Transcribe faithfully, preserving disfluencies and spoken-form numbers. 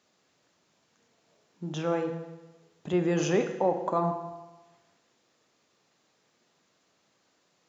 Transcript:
джой привяжи okko